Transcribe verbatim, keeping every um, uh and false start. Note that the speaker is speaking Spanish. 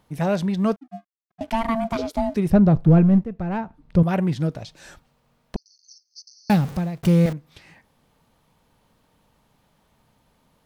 Y dadas mis notas, ¿qué herramientas estoy utilizando actualmente para tomar mis notas? Para que